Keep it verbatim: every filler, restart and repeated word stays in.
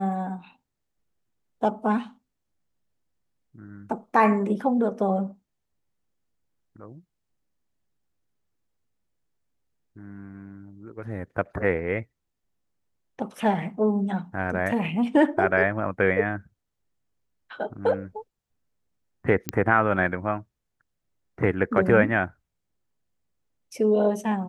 tập à? Ừ, Tập tành thì không được rồi. đúng. Ừ, có thể tập thể. Tập thể, ừ nhỉ, À tập đấy. thể. À đấy, em mượn một từ nha. Ừ, thể thể thao rồi này đúng không? Thể lực có chưa ấy Đúng, nhỉ? chưa sao.